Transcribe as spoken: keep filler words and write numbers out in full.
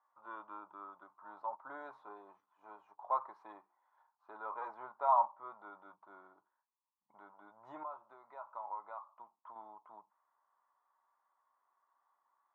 de, de, de, de plus en plus. Et je, je crois que c'est, c'est le résultat un peu de, de, de, de, de, d'images de guerre quand on regarde tout, tout, tout,